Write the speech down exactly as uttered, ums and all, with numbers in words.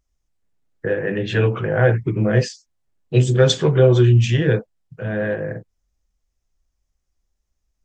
é, energia nuclear e tudo mais. Um dos grandes problemas hoje em dia